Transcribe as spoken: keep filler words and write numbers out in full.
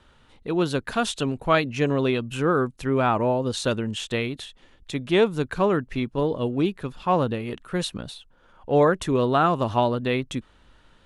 It was a custom quite generally observed throughout all the southern states to give the colored people a week of holiday at Christmas, or to allow the holiday to